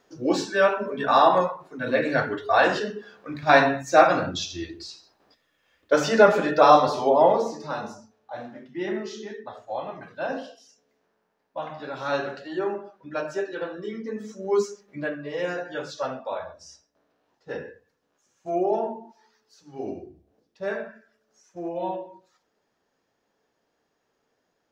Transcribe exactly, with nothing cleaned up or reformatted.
groß werden und die Arme von der Länge her gut reichen und kein Zerren entsteht. Das sieht dann für die Dame so aus, sie tanzt einen bequemen Schritt nach vorne mit rechts, macht ihre halbe Drehung und platziert ihren linken Fuß in der Nähe ihres Standbeins. Tap, vor, zwei, tap, vor,